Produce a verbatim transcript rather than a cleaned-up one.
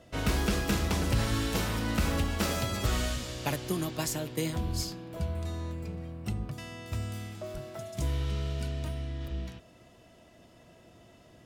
Per tu no passa el temps.